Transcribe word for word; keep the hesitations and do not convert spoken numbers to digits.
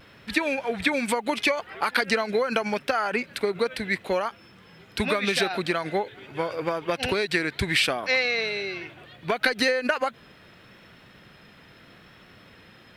ubyumva gutyo akagira ngo wenda motari twebwe tubikora tugamije kugira ngo batwegere tubishaka bakagenda